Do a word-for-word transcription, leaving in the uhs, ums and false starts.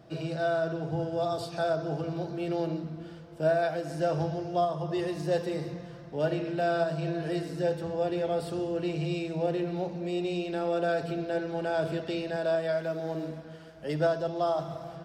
آله وأصحابه المؤمنون، فأعزهم الله بعزته، ولله العزة ولرسوله وللمؤمنين ولكن المنافقين لا يعلمون. عباد الله،